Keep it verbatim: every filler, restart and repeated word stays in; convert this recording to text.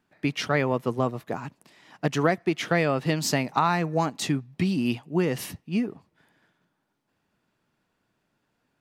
betrayal of the love of God. A direct betrayal of him saying, I want to be with you.